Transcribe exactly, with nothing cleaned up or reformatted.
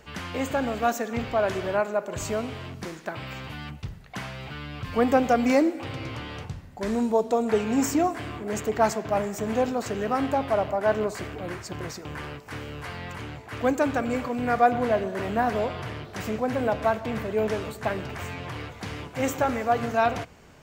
Esta nos va a servir para liberar la presión del tanque. Cuentan también con un botón de inicio, en este caso para encenderlo se levanta, para apagarlo se, se presiona. Cuentan también con una válvula de drenado que se encuentra en la parte inferior de los tanques. Esta me va a ayudar